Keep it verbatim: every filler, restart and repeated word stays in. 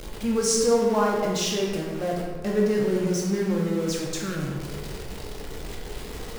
He was still white and shaken, but evidently his memory was returning.